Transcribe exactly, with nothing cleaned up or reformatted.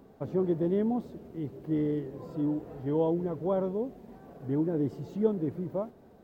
La situación que tenemos es que se llegó a un acuerdo de una decisión de FIFA